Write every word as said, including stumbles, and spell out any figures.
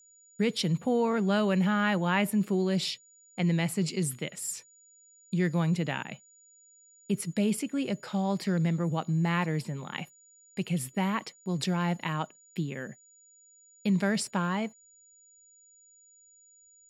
rich and poor, low and high, wise and foolish. And the message is this: you're going to die. It's basically a call to remember what matters in life, because that will drive out fear. In verse five,